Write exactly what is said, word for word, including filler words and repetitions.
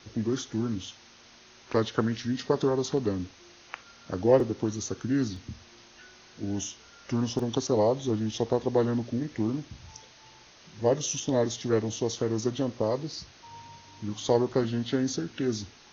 com dois turnos, praticamente vinte e quatro horas rodando. Agora, depois dessa crise, os turnos foram cancelados, a gente só está trabalhando com um turno. Vários funcionários tiveram suas férias adiantadas e o que sobra para a gente é a incerteza.